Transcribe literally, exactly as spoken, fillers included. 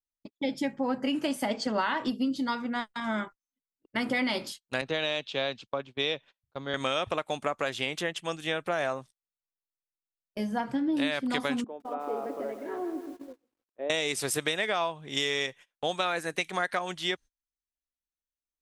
É tipo trinta e sete lá e vinte e nove na, na internet. Na internet, é, a gente pode ver com a minha irmã pra ela comprar pra gente e a gente manda o dinheiro pra ela. É, Exatamente. porque pra Nossa, gente muito top, aí vai comprar. ser legal. É, isso vai ser bem legal. E, bom, mas né, tem que marcar um dia